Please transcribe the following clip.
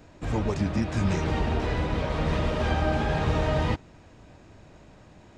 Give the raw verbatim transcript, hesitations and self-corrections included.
for what you did to me.